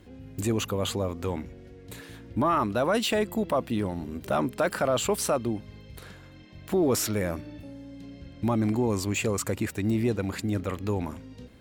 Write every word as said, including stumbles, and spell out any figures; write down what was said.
Девушка вошла в дом. «Мам, давай чайку попьем. Там так хорошо в саду». «После». Мамин голос звучал из каких-то неведомых недр дома.